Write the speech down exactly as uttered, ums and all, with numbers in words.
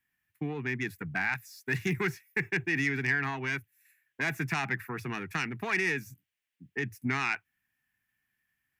pool. Maybe it's the baths that he was that he was in Harrenhal with. That's a topic for some other time. The point is, it's not